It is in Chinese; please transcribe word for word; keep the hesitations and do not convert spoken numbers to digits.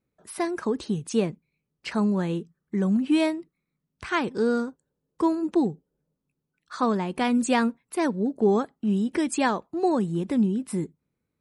三口铁剑称为龙渊、太阿、工部。后来干将在吴国与一个叫莫邪的女子，